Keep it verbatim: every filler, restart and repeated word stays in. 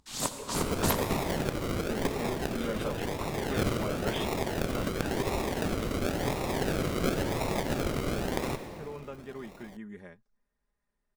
새로운 단계로 이끌기 위해